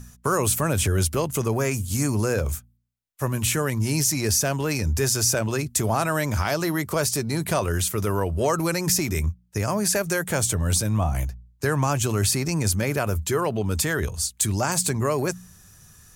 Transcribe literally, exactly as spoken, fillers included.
Burrow's furniture is built for the way you live. From ensuring easy assembly and disassembly to honoring highly requested new colors for their award-winning seating, they always have their customers in mind. Their modular seating is made out of durable materials to last and grow with